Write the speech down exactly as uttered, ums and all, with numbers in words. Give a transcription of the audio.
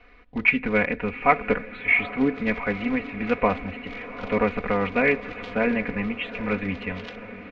Учитывая этот фактор, существует необходимость в безопасности, которая сопровождается социально-экономическим развитием.